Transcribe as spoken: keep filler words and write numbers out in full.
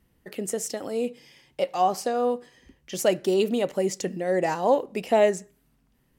consistently, it also just like gave me a place to nerd out, because